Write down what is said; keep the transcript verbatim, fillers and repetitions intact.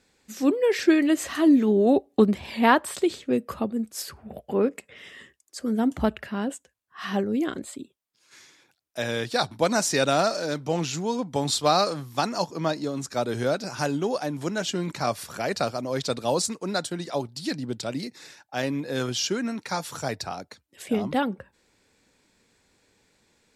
Wunderschönes Hallo und herzlich willkommen zurück zu unserem Podcast. Hallo Janzi. Äh, ja, buonasera, äh, bonjour, bonsoir, wann auch immer ihr uns gerade hört. Hallo, einen wunderschönen Karfreitag an euch da draußen und natürlich auch dir, liebe Tali, einen äh, schönen Karfreitag. Vielen ja. Dank.